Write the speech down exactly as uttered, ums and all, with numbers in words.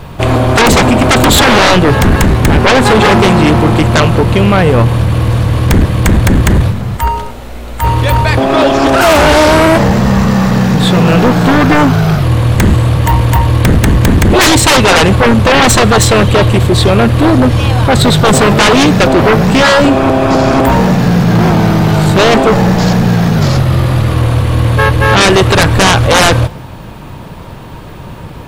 Então isso aqui que tá funcionando. Agora sim eu já entendi porque tá um pouquinho maior. Funcionando tudo. E é isso aí, galera. Então essa versão aqui, aqui funciona tudo. A suspensão tá aí, tá tudo ok. Certo? A letra K é a